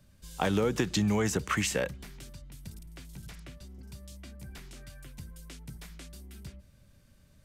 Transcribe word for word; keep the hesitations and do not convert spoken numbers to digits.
I load the denoiser preset.